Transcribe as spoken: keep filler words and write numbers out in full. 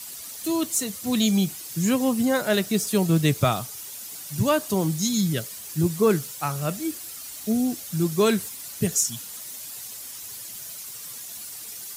toute cette polémique, je reviens à la question de départ. Doit-on dire le golfe arabique ou le golfe persique?